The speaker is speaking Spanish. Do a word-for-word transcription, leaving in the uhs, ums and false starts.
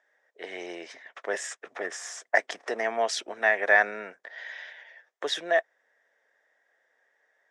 Eh, pues pues aquí tenemos una gran, pues una